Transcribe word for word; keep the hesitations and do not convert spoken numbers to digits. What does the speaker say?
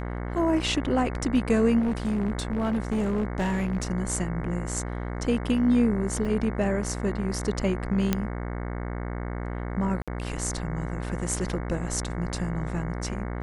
how I should like to be going with you to one of the old Barrington assemblies, taking you as Lady Beresford used to take me." Margaret kissed her mother for this little burst of maternal vanity,